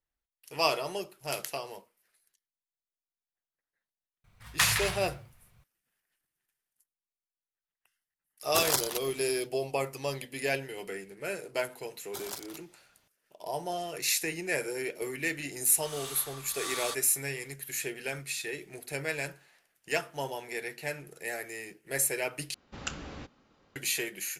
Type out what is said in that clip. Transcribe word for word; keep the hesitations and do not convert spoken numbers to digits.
Var ama ha tamam. İşte ha aynen öyle bombardıman gibi gelmiyor beynime. Ben kontrol ediyorum. Ama işte yine de öyle bir insanoğlu sonuçta iradesine yenik düşebilen bir şey. Muhtemelen yapmamam gereken yani mesela bir bir şey düşün.